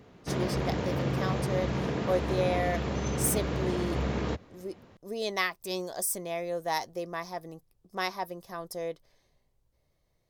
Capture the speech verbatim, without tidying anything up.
situation that they've encountered, or they're simply re- reenacting a scenario that they might have might have encountered